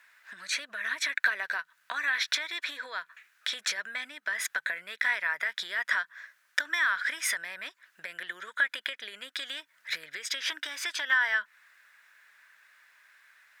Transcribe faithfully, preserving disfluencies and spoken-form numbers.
मुझे बड़ा झटका लगा और आश्चर्य भी हुआ कि जब मैंने बस पकड़ने का इरादा किया था तो मैं आखिरी समय में बेंगलुरु का टिकट लेने के लिए रेलवे स्टेशन कैसे चला आया।